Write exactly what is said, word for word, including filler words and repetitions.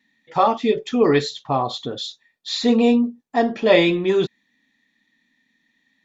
A party of tourists passed us, singing and playing music.